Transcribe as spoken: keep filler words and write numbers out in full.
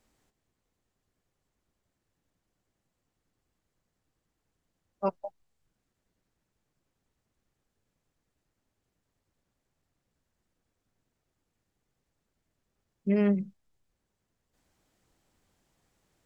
آه. مم.